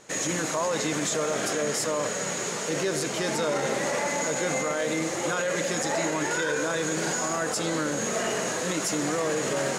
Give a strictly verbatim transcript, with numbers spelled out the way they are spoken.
Junior college even showed up today, so it gives the kids a, a good variety. Not every kid's a D one kid, not even on our team or any team really, but